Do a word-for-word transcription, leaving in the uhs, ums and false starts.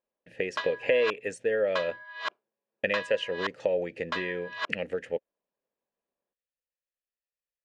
Facebook, hey, is there a an ancestral recall we can do on virtual